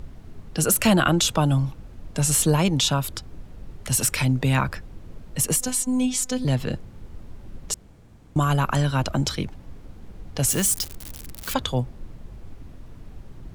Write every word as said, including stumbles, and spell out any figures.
Das ist keine Anspannung, das ist Leidenschaft, das ist kein Berg. Es ist das nächste Level. Das ist normaler Allradantrieb. Das ist Quattro.